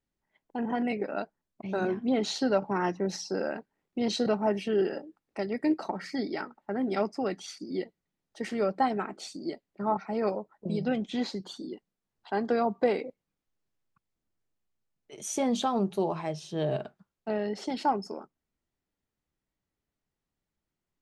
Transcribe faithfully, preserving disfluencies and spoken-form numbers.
但他那个呃哎呀，面试的话，就是面试的话，就是感觉跟考试一样，反正你要做题，就是有代码题，然后还有理论知识题，反正都要背。线上做还是呃，线上做。